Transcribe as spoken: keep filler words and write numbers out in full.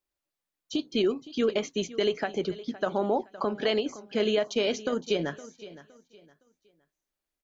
Ĉi tiu, kiu estis delikate edukita homo, komprenis, ke lia ĉeesto ĝenas.